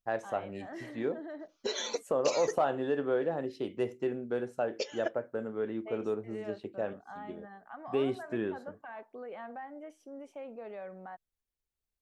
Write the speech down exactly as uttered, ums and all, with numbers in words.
Her sahneyi çiziyor. Sonra o sahneleri böyle hani şey defterin böyle say- yapraklarını böyle yukarı doğru hızlıca çeker Değiştiriyorsun, misin gibi. aynen. Ama onun da bir tadı Değiştiriyorsun. farklı. Yani bence şimdi şey görüyorum ben.